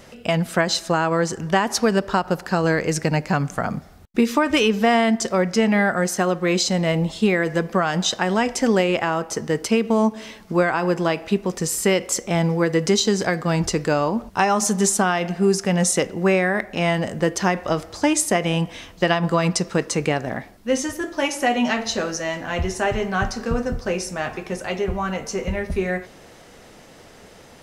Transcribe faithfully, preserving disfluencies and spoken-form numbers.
and fresh flowers. That's where the pop of color is going to come from. Before the event or dinner or celebration, and here the brunch, I like to lay out the table where I would like people to sit and where the dishes are going to go. I also decide who's going to sit where and the type of place setting that I'm going to put together. This is the place setting I've chosen. I decided not to go with a placemat because I didn't want it to interfere